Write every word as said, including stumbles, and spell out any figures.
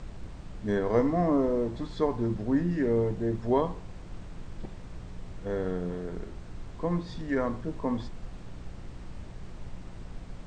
Mais vraiment, euh, toutes sortes de bruits, euh, des voix, euh, comme si, un peu comme si